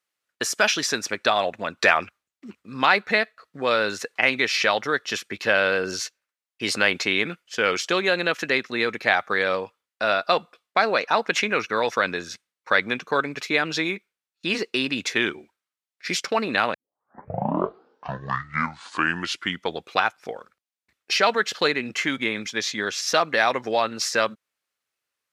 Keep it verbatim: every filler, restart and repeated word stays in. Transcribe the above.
especially since McDonald went down. My pick was Angus Sheldrick, just because he's nineteen, so still young enough to date Leo DiCaprio. Uh, oh, by the way, Al Pacino's girlfriend is pregnant, according to T M Z. He's eighty-two. She's twenty-nine. We give famous people a platform. Sheldrick's played in two games this year, subbed out of one, subbed